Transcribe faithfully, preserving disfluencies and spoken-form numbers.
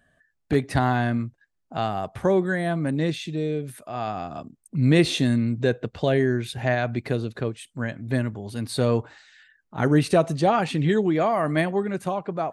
big time uh, program, initiative, uh, mission that the players have because of Coach Brent Venables. And so I reached out to Josh, and here we are, man. We're going to talk about